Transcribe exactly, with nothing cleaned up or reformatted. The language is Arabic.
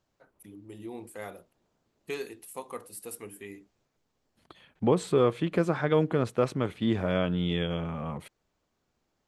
المليون فعلا. ت- تفكر تستثمر في ايه؟ بص، آه، في كذا حاجة ممكن استثمر فيها يعني. آه،